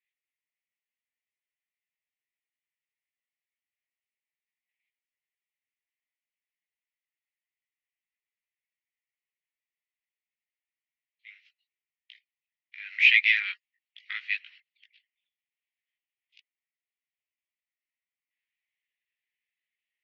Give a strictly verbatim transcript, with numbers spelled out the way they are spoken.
Eu não cheguei a, a ver, não.